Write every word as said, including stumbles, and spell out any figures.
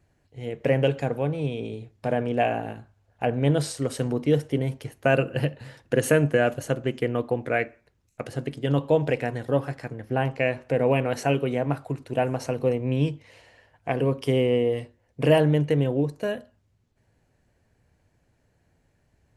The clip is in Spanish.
Eh, prendo el carbón y para mí la, al menos los embutidos tienen que estar presentes a pesar de que no compra, a pesar de que yo no compre carnes rojas, carnes blancas, pero bueno, es algo ya más cultural, más algo de mí, algo que realmente me gusta.